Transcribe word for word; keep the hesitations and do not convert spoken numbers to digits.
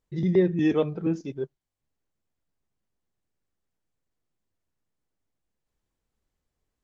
Jadi dia di ron terus gitu.